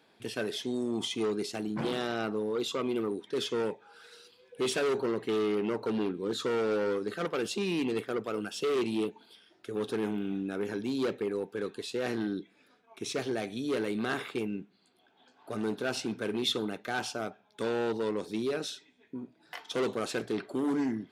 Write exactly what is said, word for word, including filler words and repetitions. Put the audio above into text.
te sale sucio, desalineado, eso a mí no me gusta, eso es algo con lo que no comulgo, eso dejarlo para el cine, dejarlo para una serie, que vos tenés una vez al día, pero, pero que seas el, que seas la guía, la imagen, cuando entras sin permiso a una casa todos los días, solo por hacerte el cool,